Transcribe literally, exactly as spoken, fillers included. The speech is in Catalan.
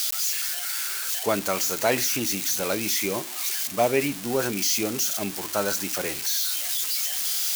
Quant als detalls físics de l'edició, va haver-hi dues emissions amb portades diferents.